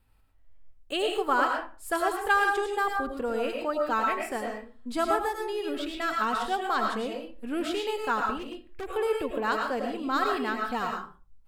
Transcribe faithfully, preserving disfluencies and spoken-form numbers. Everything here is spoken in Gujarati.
એક વાર સહસ્ત્રાર્જુનના પુત્રોએ કોઈ કારણસર જમદગ્નિ ઋષિના આશ્રમમાં જઈ ઋષિને કાપી ટુકડે ટુકડા કરી મારી નાખ્યા.